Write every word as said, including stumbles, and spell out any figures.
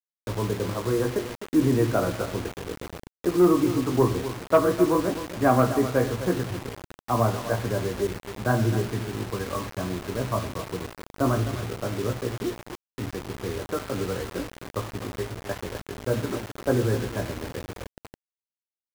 তখন থেকে ভাব হয়ে গেছে, ইউরিনের কালারটা হতে থাকে। এগুলো রোগী কিন্তু বলবে। তারপরে কি বলবে যে আমার পেটটা একটু ফেটে থাকে, আবার দেখা যাবে যে ডান দিকের পেটের উপরের অংশে আমি একটু ব্যবহার করি, তার মানে তার লিভারটা একটু ইনফেক্টেড হয়ে গেছে, তার লিভার একটা টক্সিক ইনফেকশন দেখা গেছে, যার জন্য তার লিভারে দেখা যাবে।